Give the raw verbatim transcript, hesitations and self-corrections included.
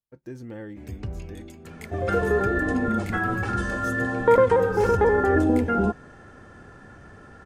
But this Mary Bates dick.